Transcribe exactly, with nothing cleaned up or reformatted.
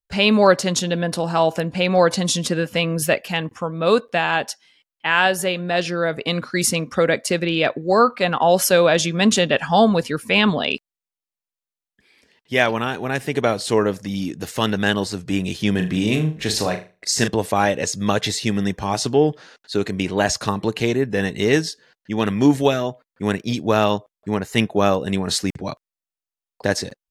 pay more attention to mental health and pay more attention to the things that can promote that as a measure of increasing productivity at work and also, as you mentioned, at home with your family. Yeah, when I when I think about sort of the the fundamentals of being a human being, just to like simplify it as much as humanly possible so it can be less complicated than it is, you want to move well, you want to eat well, you want to think well, and you want to sleep well. That's it.